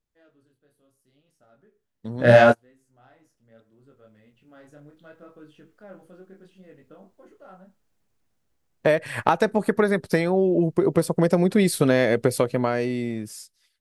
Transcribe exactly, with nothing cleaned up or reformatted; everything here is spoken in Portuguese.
Meia dúzia de pessoas, sim, sabe? Uhum. É, às vezes mais que meia dúzia, obviamente, mas é muito mais aquela coisa do tipo, cara, eu vou fazer o que com esse dinheiro? Então, vou ajudar, né? É, até porque, por exemplo, tem o, o, o pessoal comenta muito isso, né? O pessoal que é mais.